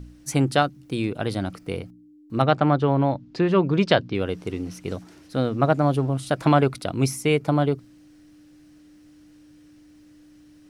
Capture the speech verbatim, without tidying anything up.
煎茶っていうあれじゃなくて勾玉状の通常グリ茶って言われてるんですけど、その勾玉状をした玉緑茶、無脂性玉緑